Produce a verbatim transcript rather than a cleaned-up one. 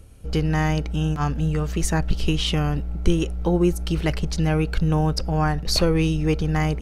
denied in um in your visa application, they always give like a generic note on sorry you were denied